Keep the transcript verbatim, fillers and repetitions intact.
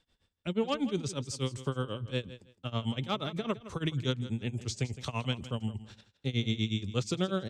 I've been wanting to do this episode for a bit. Um, I got I got a pretty good and interesting comment from a listener,